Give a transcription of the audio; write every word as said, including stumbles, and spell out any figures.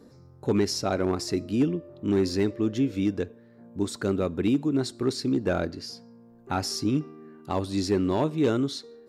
Começaram a segui-lo no exemplo de vida, buscando abrigo nas proximidades. Assim, aos dezenove anos,